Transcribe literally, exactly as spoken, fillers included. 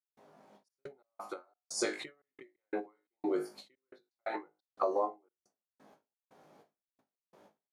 Soon after, security began working with Q Entertainment along with